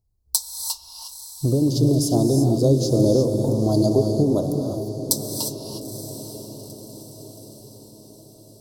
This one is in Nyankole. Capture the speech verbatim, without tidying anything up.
mbwenu kinu esande naaza ah'eishomero omu mwanya gw'okuhuumura.